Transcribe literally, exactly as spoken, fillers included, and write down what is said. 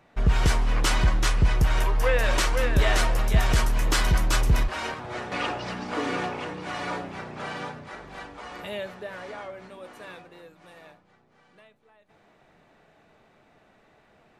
Hands down, y'all already know what time it is, man.